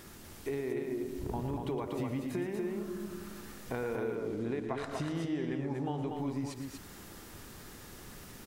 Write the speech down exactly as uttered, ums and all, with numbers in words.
et en auto-activité, euh, les partis, les mouvements d'opposition